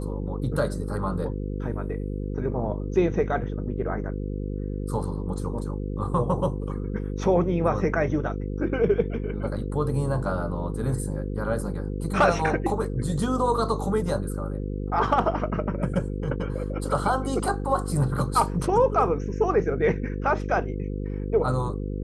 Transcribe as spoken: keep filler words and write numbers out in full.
そうもういち対いちで対マンで。対マンで。それも全世界の人が見てる間に。そうそうそう、もちろんもちろん。承認は世界中だって。なんか一方的になんかあのゼレンスキーさんがやられそうな気が、結局あのコメ柔道家とコメディアンですからね。ちょっとハンディキャップマッチになるかもしれない。あ、そうかも、そうですよね。確かに。でもあの